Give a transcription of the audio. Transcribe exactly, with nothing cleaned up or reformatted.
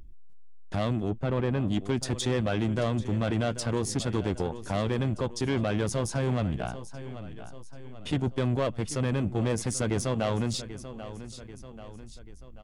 다음 오, 팔월에는 잎을 채취해 말린 다음 분말이나 차로 쓰셔도 되고 가을에는 껍질을 말려서 사용합니다. 피부병과 백선에는 봄의 새싹에서 나오는 씨